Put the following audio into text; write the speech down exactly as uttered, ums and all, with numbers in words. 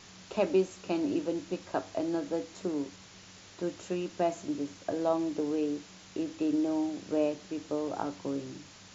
Cabbies can even pick up another two to three passengers along the way if they know where people are going